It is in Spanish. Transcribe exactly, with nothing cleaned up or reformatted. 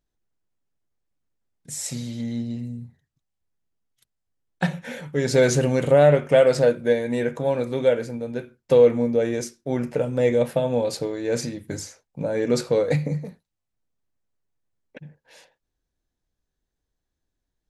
Sí. Oye, eso debe ser muy raro, claro, o sea, deben ir como a unos lugares en donde todo el mundo ahí es ultra mega famoso y así, pues nadie los jode.